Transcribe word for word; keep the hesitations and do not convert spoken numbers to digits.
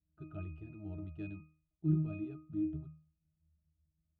കളിക്കാനും ഓർമ്മിക്കാനും ഒരു വലിയ വീട്ടുമുറ്റം